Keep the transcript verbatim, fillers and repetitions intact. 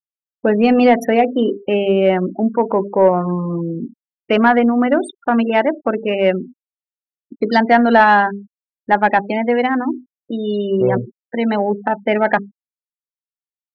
Pues bien, mira, estoy aquí eh, un poco con tema de números familiares porque estoy planteando la- las vacaciones de verano y a mí Claro. siempre me gusta hacer vacaciones